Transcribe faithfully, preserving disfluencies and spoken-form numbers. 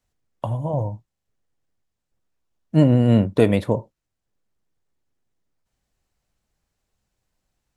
哦，嗯嗯嗯，对，没错。